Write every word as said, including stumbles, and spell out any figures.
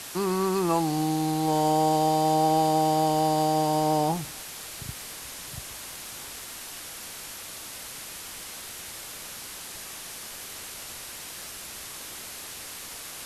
إلا الله